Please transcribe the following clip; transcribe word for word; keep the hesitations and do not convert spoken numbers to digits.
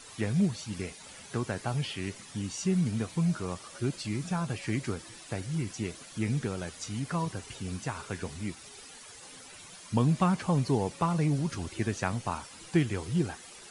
人物系列都在当时以鲜明的风格和绝佳的水准，在业界赢得了极高的评价和荣誉。萌发创作芭蕾舞主题的想法，对柳毅来